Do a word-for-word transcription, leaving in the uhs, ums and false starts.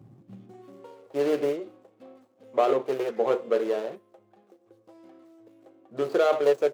ये भी बालों के लिए बहुत बढ़िया है। दूसरा आप ले सकते